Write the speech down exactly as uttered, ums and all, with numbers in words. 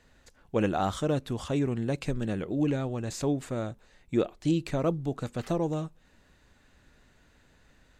وللآخرة خير لك من الأولى ولسوف يعطيك ربك فترضى.